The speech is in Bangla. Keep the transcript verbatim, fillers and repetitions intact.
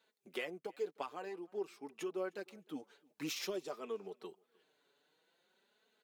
গ্যাংটকের পাহাড়ের উপর সূর্যোদয়টা কিন্তু বিস্ময় জাগানোর মতো।